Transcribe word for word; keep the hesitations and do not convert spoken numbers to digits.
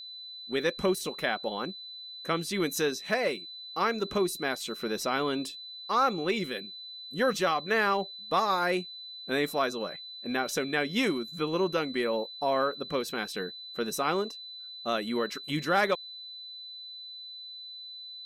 with a postal cap on, comes to you and says, hey, I'm the postmaster for this island. I'm leaving. Your job now. Bye. And then he flies away. And now, so now you, the little dung beetle, are the postmaster for this island. Uh, you are, you drag a